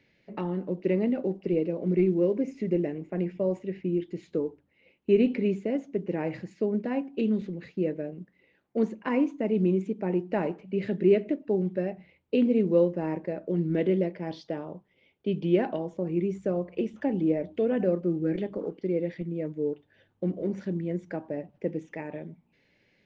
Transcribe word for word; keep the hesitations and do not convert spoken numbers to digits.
aan op dringende optrede om rioolbesoedeling van die Vaalsrivier te stop. Hierdie krisis bedreig gesondheid en ons omgewing. Ons eis dat die munisipaliteit die gebreekte pompe en rioolwerke onmiddellik herstel. Die D A sal hierdie saak eskaleer totdat daar behoorlike optrede geneem word om ons gemeenskappe te beskerm.